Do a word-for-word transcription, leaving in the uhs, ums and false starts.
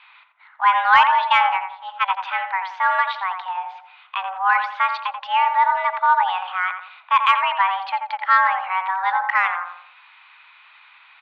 When Lloyd was younger, he had a temper so much like his, and wore such a dear little Napoleon hat that everybody took to calling her the Little Colonel.